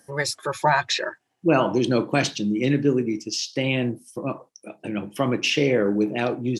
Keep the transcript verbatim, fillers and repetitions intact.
risk for fracture. Well, there's no question. The inability to stand from, you know, from a chair without using